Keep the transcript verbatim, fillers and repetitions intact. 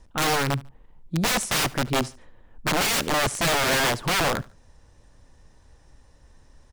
Um, yes, Socrates, but not in the same way as Homer.